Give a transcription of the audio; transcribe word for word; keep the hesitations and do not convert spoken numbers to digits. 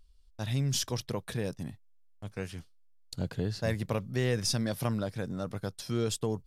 það er heimskortur á kreatíni. Það er crazy. Það er crazy. Það er ekki bara verið sem ég að framlega kreatín, það er bara tvö stór